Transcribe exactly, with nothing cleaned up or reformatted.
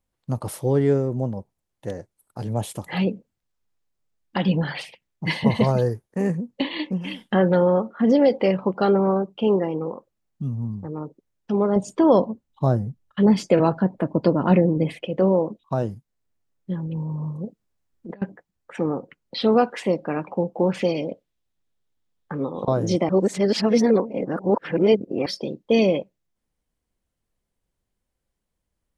なんかそういうものってありましたか？はい、あります。はい。あの、初めて他の県外の、うんうん。あの、友達とはい。話して分かったことがあるんですけど、はい。あの、学、その、小学生から高校生、あの、はい。時代、僕、生徒者なので、学校をフルで癒していて、